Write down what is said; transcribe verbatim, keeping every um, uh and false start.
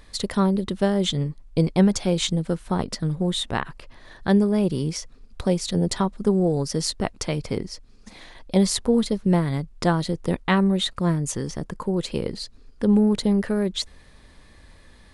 a kind of diversion in imitation of a fight on horseback, and the ladies, placed on the top of the walls as spectators, in a sportive manner darted their amorous glances at the courtiers, the more to encourage